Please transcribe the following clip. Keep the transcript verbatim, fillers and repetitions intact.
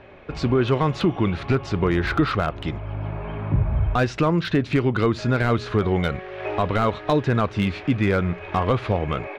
Lützeburg auch an Zukunft Lützeburgisch geschwärzt gehen. Als Land steht vor großen Herausforderungen, aber auch Alternativideen und Reformen.